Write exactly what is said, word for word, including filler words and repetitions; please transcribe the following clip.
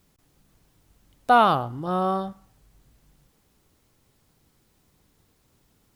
大妈